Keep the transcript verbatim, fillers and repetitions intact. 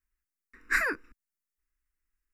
哼！